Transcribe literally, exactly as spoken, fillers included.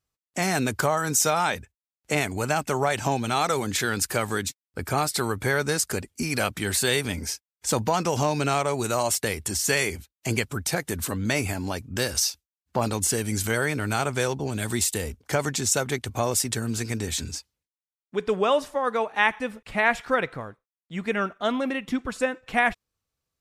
and the car inside. And without the right home and auto insurance coverage, the cost to repair this could eat up your savings. So bundle home and auto with Allstate to save and get protected from mayhem like this. Bundled savings vary and are not available in every state. Coverage is subject to policy terms and conditions. With the Wells Fargo Active Cash Credit Card, you can earn unlimited two percent cash